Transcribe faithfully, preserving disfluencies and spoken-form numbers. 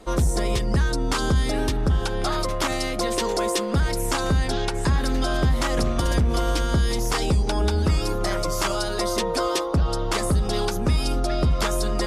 I say you're not mine. Okay, just a waste of my time. Out of my head, of my mind. Say you wanna leave, hey, so I let you go. Guessing it was me. Guessing